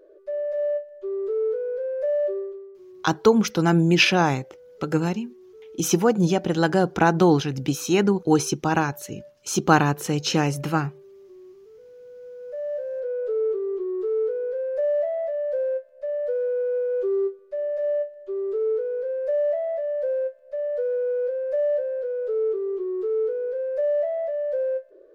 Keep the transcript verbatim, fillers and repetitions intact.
О том, что нам мешает, поговорим? И сегодня я предлагаю продолжить беседу о сепарации. Сепарация, часть два.